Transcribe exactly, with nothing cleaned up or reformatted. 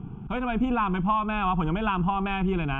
เฮ้ยทำไมพี่ลามไปพ่อแม่วะผมยังไม่ลามพ่อแม่พี่เลยนะ